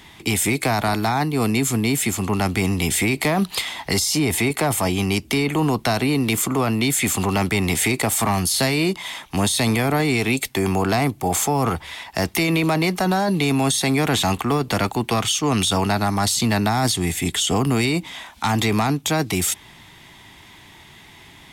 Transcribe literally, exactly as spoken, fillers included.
Eveka Ralany eo anivony fivondronam-ben'ny Eveka sy Eveka vahiny telo no tariny filohan'ny fivondronam-ben'ny Eveka Frantsay Monseigneur Eric de Molin Beaufort. Teny manentana ny Monseigneur Jean-Claude Rakotoarsoa amin'izao nanamasinana azy ho Eveka zao no hoe Andriamanitra de